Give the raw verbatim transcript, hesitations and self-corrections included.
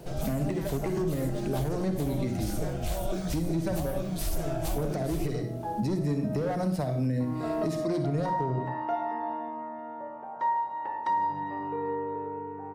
Nineteen forty two में लाहौर में पूरी की थी। तीन दिसंबर वो तारीख है जिस दिन देवानंद साहब ने इस पूरी दुनिया को